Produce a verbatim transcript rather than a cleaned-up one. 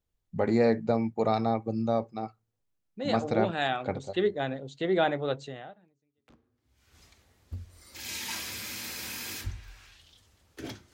बढ़िया एकदम पुराना बंदा अपना नहीं मस्त वो रैप है, करता उसके भी है। गाने उसके भी गाने बहुत अच्छे हैं यार, हनी सिंह के भी।